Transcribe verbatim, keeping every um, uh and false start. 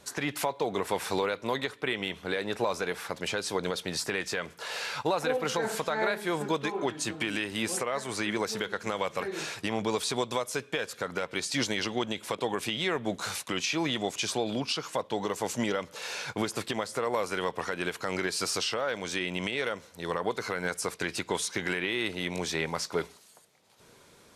Стрит-фотографов, лауреат многих премий Леонид Лазарев отмечает сегодня восьмидесятилетие. Лазарев пришел в фотографию в годы оттепели и сразу заявил о себе как новатор. Ему было всего двадцать пять, когда престижный ежегодник Photography Yearbook включил его в число лучших фотографов мира. Выставки мастера Лазарева проходили в Конгрессе США и музее Немейера. Его работы хранятся в Третьяковской галерее и музее Москвы.